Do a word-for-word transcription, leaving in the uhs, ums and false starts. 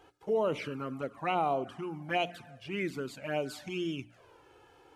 portion of the crowd who met Jesus as he